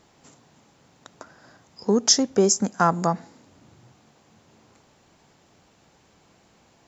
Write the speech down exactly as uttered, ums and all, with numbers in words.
лучшие песни абба